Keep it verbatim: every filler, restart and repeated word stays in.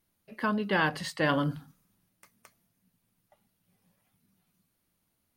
Trije kandidaten stellen.